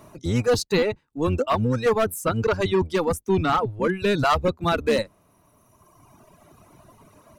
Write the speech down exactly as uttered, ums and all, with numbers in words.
ಈಗಷ್ಟೇ ಒಂದು ಅಮೂಲ್ಯವಾದ ಸಂಗ್ರಹ ಯೋಗ್ಯ ವಸ್ತುನ ಒಳ್ಳೆ ಲಾಭಕ್ ಮಾರ್ದೆ.